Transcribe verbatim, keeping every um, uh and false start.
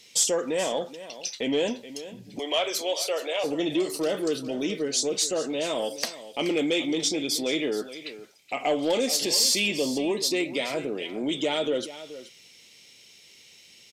Start now. Amen? Amen. We might as well start now. We're going to do it forever as believers, so let's start now. I'm going to make mention of this later. I, I want us to see the Lord's Day gathering. When we gather as